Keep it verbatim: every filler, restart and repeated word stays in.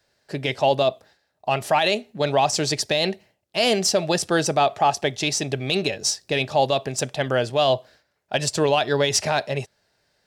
could get called up on Friday when rosters expand, and some whispers about prospect Jason Dominguez getting called up in September as well. I just threw a lot your way, Scott. Any